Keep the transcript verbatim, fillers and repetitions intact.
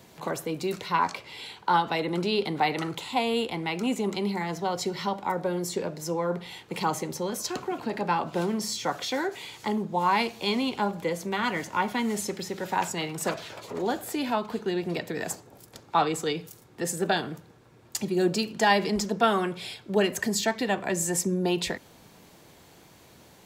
Of course, they do pack uh, vitamin D and vitamin K and magnesium in here as well to help our bones to absorb the calcium. So let's talk real quick about bone structure and why any of this matters. I find this super, super fascinating. So let's see how quickly we can get through this. Obviously, this is a bone. If you go deep dive into the bone, what it's constructed of is this matrix.